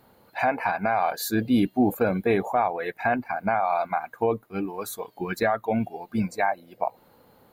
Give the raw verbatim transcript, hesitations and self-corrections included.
潘塔纳尔湿地部分被划为潘塔纳尔马托格罗索国家公国并加以保。